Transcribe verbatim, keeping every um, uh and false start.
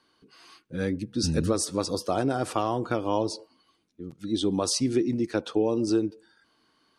Äh, gibt es mhm. etwas, was aus deiner Erfahrung heraus wie so massive Indikatoren sind,